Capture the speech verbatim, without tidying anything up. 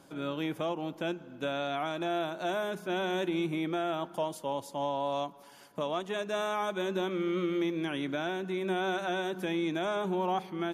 فارتدا على آثارهما قصصا فوجدا عبدا من عبادنا آتيناه رحمة